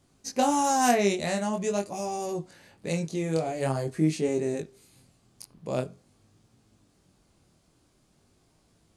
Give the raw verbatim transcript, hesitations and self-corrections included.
this guy, and I'll be like, oh, thank you, I, you know, I appreciate it, but